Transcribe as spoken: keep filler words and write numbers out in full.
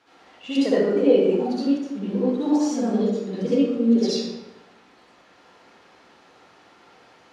Juste à côté a été construite une haute tour cylindrique de télécommunications.